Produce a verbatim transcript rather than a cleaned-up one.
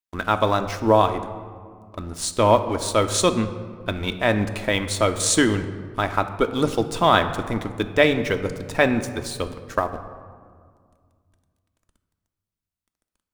an avalanche ride, and the start was so sudden and the end came so soon, I had but little time to think of the danger that attends this sort of travel.